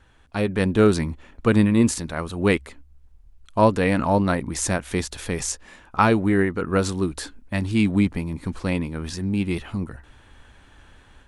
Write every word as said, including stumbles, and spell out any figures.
I had been dozing, but in an instant I was awake. All day and all night we sat face to face, I weary but resolute, and he weeping and complaining of his immediate hunger.